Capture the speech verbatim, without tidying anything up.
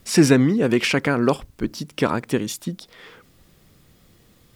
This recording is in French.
ses amis avec chacun leurs petites caractéristiques.